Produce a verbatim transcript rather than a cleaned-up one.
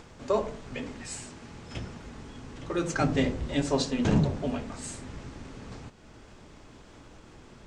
と便利です。これを使って演奏してみたいと思います。